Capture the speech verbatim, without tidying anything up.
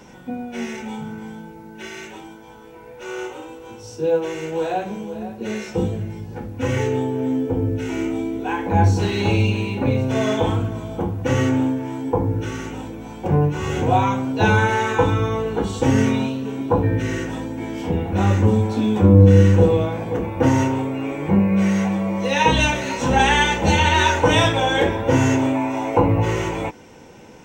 Silhouette distance, like I said before, walk down the street up to the door. Yeah, let me drag that river